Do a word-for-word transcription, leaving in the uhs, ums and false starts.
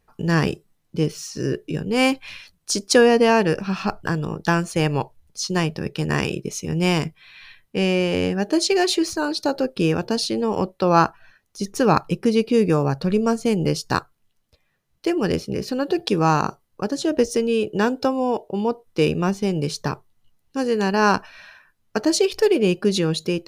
ないですよね。父親である母、あの、男性もしないといけないですよね。えー、私が出産したとき、私の夫は、実は育児休業は取りませんでした。でもですね、その時は、私は別に何とも思っていませんでした。なぜなら、私一人で育児をしてい